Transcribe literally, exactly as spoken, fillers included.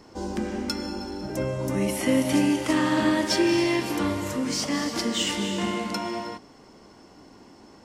灰色的大街仿佛下着雪。